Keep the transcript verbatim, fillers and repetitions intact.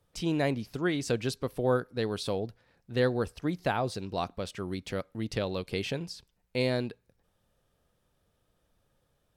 nineteen ninety-three, so just before they were sold, there were three thousand Blockbuster retail, retail locations. And